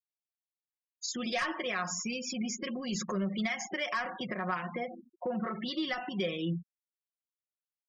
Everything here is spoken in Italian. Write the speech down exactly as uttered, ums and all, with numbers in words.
Sugli altri assi si distribuiscono finestre architravate con profili lapidei.